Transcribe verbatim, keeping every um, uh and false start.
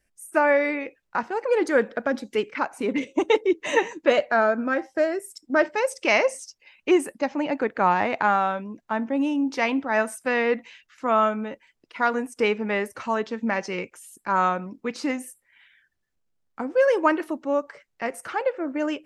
So I feel like I'm going to do a, a bunch of deep cuts here, but uh, my first my first guest is definitely a good guy. Um, I'm bringing Jane Brailsford from Carolyn Stevermer's College of Magics, um, which is a really wonderful book. It's kind of a really